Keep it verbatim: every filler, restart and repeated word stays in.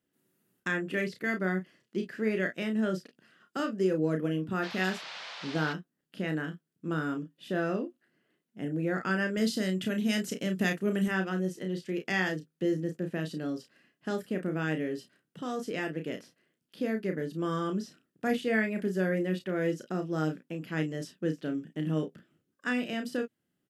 I'm Joyce Gerber, the creator and host of the award-winning podcast, The Canna Mom Show. And we are on a mission to enhance the impact women have on this industry as business professionals, healthcare providers, policy advocates, caregivers, moms, by sharing and preserving their stories of love and kindness, wisdom, and hope. I am so